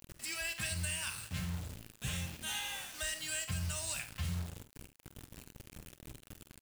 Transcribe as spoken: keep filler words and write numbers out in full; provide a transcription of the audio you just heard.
You ain't been there. Been there. Man, you ain't been nowhere.